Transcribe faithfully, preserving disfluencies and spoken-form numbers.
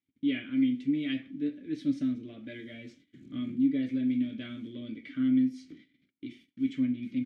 yeah, I mean, to me, I th this one sounds a lot better, guys. Um, you guys let me know down below in the comments if which one do you think